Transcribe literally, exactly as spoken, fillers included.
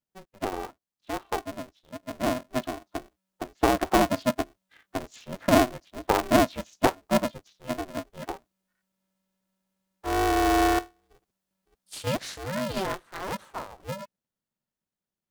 其实也还好。